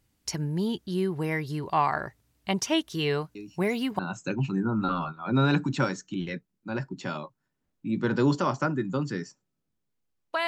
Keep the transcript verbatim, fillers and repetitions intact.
to meet you where you are and take you where you want. Ah, está confundiendo. No, no, no, no la he escuchado, Skillet. No la he escuchado. Y, pero te gusta bastante, entonces.